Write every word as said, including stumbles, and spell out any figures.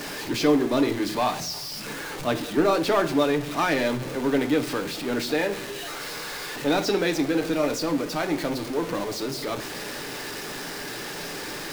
You're showing your money who's boss. Like, you're not in charge of money, I am, and we're going to give first. You understand? And that's an amazing benefit on its own, but tithing comes with more promises. God